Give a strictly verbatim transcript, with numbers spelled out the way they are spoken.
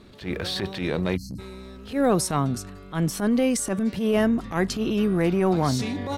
A city, a nation. Hero Songs on Sunday, seven p.m. R T E Radio one.